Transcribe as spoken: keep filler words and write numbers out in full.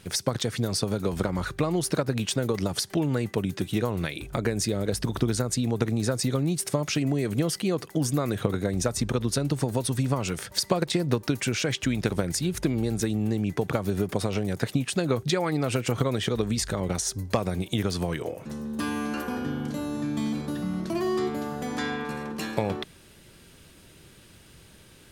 wsparcia finansowego w ramach planu strategicznego dla wspólnej polityki rolnej. Agencja Restrukturyzacji i Modernizacji Rolnictwa przyjmuje wnioski od uznanych organizacji producentów owoców i warzyw. Wsparcie dotyczy sześciu interwencji, w tym między innymi poprawy wyposażenia technicznego, działań na rzecz ochrony środowiska oraz badań i rozwoju. Od